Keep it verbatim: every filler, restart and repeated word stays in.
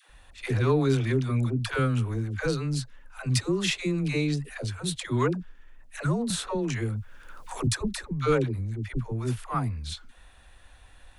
She had always lived on good terms with the peasants until she engaged as her steward an old soldier who took to burdening the people with fines.